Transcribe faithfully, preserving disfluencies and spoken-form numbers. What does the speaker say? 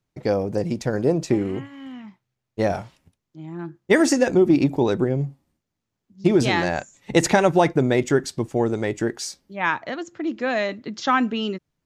ago that he turned into. Ah. Yeah. Yeah. You ever see that movie Equilibrium? He was yes. in that. It's kind of like The Matrix before The Matrix. Yeah, it was pretty good. Sean Bean is